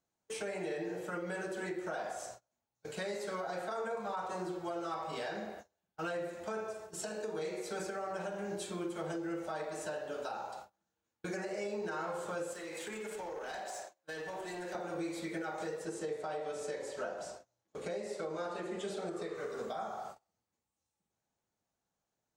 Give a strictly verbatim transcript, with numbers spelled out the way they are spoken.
training for a military press. Okay, so I found out Martin's one R P M and I've put set the weight so it's around one hundred two to one hundred five percent of that. We're going to aim now for say three to four reps, then hopefully in a couple of weeks we can up it to say five or six reps. Okay, so Martin, if you just want to take a look at the bar.